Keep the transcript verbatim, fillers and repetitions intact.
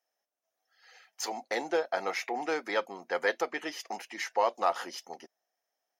Zum Ende einer Stunde werden der Wetterbericht und die Sportnachrichten gesendet.